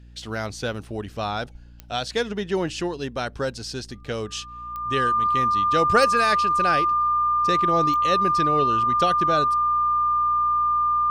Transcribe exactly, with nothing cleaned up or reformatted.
around seven forty-five. Uh, scheduled to be joined shortly by Preds assistant coach Derek McKenzie. Joe, Preds in action tonight, taking on the Edmonton Oilers. We talked about it